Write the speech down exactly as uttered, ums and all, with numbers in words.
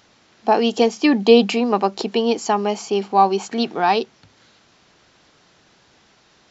but we can still daydream about keeping it somewhere safe while we sleep right